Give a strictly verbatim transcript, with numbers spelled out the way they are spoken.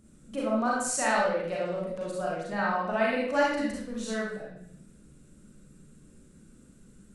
give a month's salary to get a look at those letters now, but I neglected to preserve them.